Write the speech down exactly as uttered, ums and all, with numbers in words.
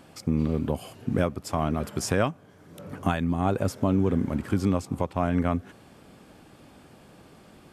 noch mehr bezahlen als bisher. Einmal erstmal nur, damit man die Krisenlasten verteilen kann.